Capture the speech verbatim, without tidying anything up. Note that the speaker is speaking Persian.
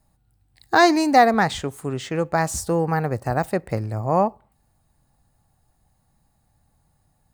آیلین در مشروب فروشی رو بست و منو به طرف پله ها